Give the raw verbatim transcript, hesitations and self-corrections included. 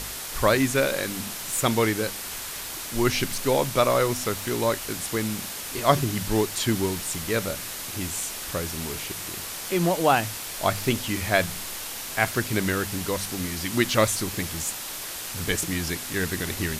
praiser and somebody that worships God, but I also feel like it's when I think he brought two worlds together, his praise and worship here. In what way? I think you had African American gospel music, which I still think is the best music you're ever going to hear in